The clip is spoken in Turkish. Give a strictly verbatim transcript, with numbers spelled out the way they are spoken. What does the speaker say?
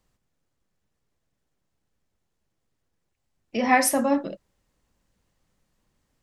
E, Her sabah